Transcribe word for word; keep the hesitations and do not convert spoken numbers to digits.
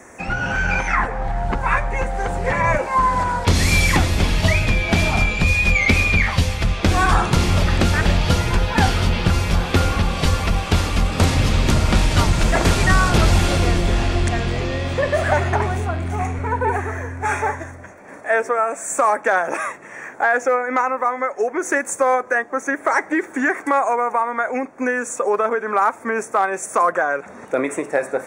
Altså, så geil. Also, ich meine, wenn man mal oben sitzt, da denkt man sich, fuck, die fürcht man, aber wenn man mal unten ist oder halt im Laufen ist, dann ist es saugeil. Damit es nicht heißt, der